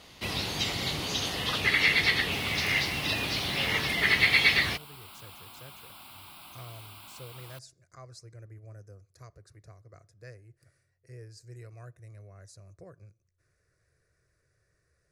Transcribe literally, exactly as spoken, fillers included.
et cetera. Um, so, I mean, that's obviously going to be one of the topics we talk about today, is video marketing and why it's so important.